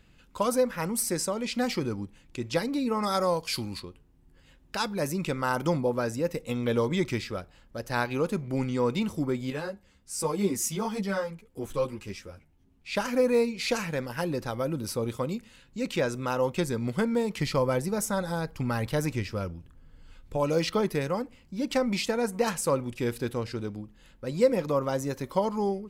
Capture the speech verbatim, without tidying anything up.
کاظم هنوز سه سالش نشده بود که جنگ ایران و عراق شروع شد. قبل از اینکه مردم با وضعیت انقلابی کشور و تغییرات بنیادین خوب بگیرن، سایه سیاه جنگ افتاد رو کشور. شهر ری، شهر محل تولد ساریخانی، یکی از مراکز مهم کشاورزی و صنعت تو مرکز کشور بود. پالایشگاه تهران یکم بیشتر از ده سال بود که افتتاح شده بود و یه مقدار وضعیت کار رو